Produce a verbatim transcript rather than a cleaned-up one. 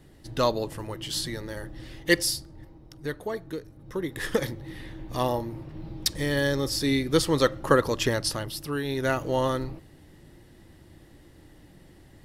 It's doubled from what you see in there. It's they're quite good, pretty good. Um, and let's see, this one's a critical chance times three. That one.